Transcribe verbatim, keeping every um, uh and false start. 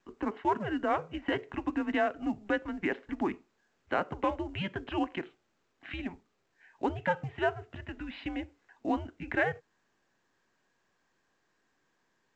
трансформеры, да, и взять, грубо говоря, ну, Бэтмен-верс любой. Да, то Бамблби — это Джокер, фильм. Он никак не связан с предыдущими. Он играет